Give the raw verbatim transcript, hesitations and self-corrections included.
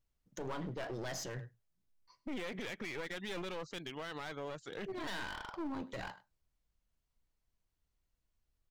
the one who got lesser. Yeah, exactly. Like, I'd be a little offended. Why am I the lesser? Yeah, I don't like that.